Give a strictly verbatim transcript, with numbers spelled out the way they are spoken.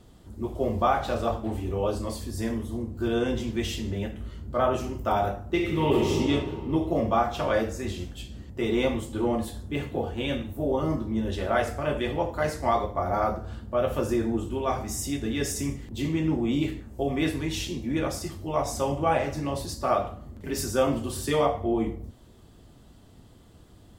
No combate às arboviroses, nós fizemos um grande investimento para juntar a tecnologia no combate ao Aedes aegypti. Teremos drones percorrendo, voando Minas Gerais para ver locais com água parada, para fazer uso do larvicida e assim diminuir ou mesmo extinguir a circulação do Aedes em nosso estado. Precisamos do seu apoio.